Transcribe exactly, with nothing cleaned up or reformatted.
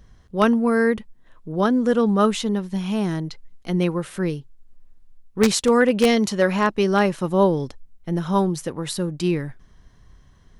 One word, one little motion of the hand, and they were free. Restored again to their happy life of old and the homes that were so dear.